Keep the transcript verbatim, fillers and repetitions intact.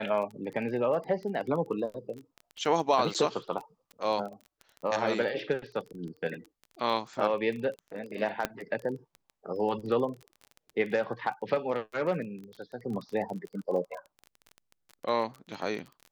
اه اللي كان نزل اه تحس ان افلامه كلها فاهم شبه بعض مفيش قصه صح بصراحه. اه اه اه دي انا ما حقيقة بلاقيش قصه في الفيلم. اه فعلا هو بيبدا فاهم يلاقي حد اتقتل او هو اتظلم يبدا ياخد حقه فاهم قريبه من المسلسلات المصريه حبتين ثلاثه يعني. اه دي حقيقة